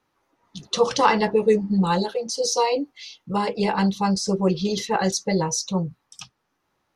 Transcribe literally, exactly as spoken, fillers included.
Tochter einer berühmten Malerin zu sein, war ihr anfangs sowohl Hilfe als Belastung.